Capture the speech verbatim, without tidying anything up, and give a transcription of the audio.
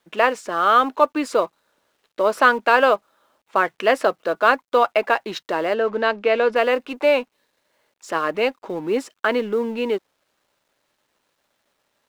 म्हटल्यार सामको पिसो. तो सांगतालो फाटल्या सप्तकांत तो एका इश्टाल्या लग्नाक गेलो जाल्यार कितें, सादें खोमीस आनी लुंगी न्हे